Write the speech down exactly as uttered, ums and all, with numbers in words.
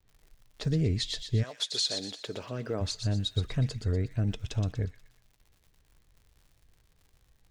To the east, the Alps descend to the high grasslands of Canterbury and Otago.